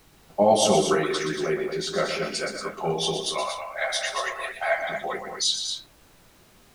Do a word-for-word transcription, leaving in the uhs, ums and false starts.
also raised related discussions and proposals on asteroid impact avoidance.